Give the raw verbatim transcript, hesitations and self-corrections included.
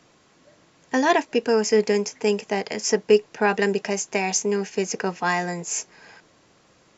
A lot of people also don't think that it's a big problem because there's no physical violence.